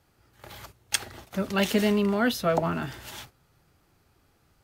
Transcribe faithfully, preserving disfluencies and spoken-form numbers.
Don't like it anymore, so I want to